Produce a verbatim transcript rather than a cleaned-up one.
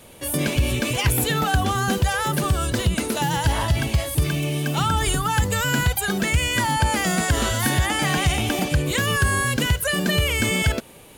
Yes, you are wonderful, Jesus. Oh, you are good to me. You are good to me.